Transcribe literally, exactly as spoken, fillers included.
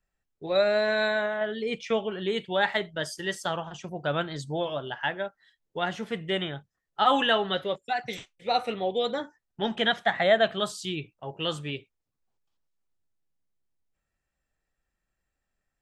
ولقيت شغل، لقيت واحد بس لسه هروح اشوفه كمان اسبوع ولا حاجة، وهشوف الدنيا. او لو ما توفقتش بقى في الموضوع ده، ممكن افتح عيادة كلاس سي او كلاس بي.